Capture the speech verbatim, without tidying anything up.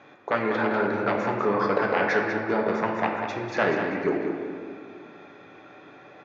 关于他的领导风格和他达至目标的方法，均在于有